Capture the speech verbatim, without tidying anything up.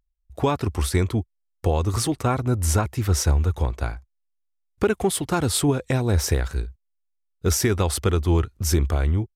quatro por cento pode resultar na desativação da conta. Para consultar a sua L S R, aceda ao separador Desempenho